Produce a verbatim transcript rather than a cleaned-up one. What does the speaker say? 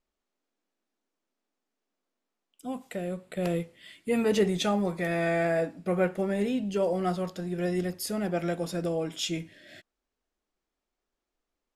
Ok, ok. Io invece diciamo che proprio al pomeriggio ho una sorta di predilezione per le cose dolci.